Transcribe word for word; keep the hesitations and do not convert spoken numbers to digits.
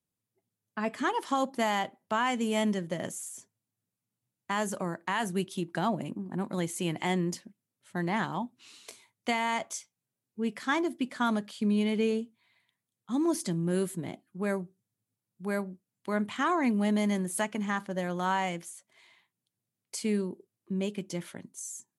I kind of hope that by the end of this, as or as we keep going, I don't really see an end for now, that we kind of become a community, almost a movement where, where we're empowering women in the second half of their lives to make a difference,